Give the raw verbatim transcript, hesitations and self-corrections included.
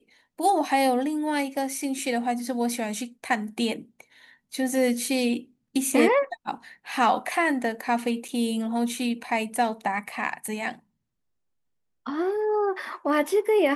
不过我还有另外一个兴趣的话，就是我喜欢去探店，就是去一些比啊，较好看的咖啡厅，然后去拍照打卡这样。哦，哇，这个也